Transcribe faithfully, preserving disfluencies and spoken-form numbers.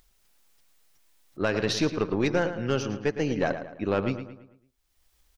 L'agressió produïda no és un fet aïllat i la víctima